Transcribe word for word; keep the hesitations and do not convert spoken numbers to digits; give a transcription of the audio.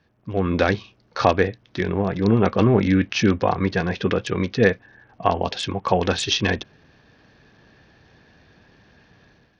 問題、壁っていうのは世の中の YouTuber みたいな人たちを見て、ああ、私も顔出ししないと。